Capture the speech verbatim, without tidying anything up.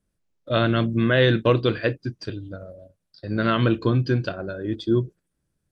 انا مايل برضو لحته ال- ان انا اعمل كونتنت على يوتيوب.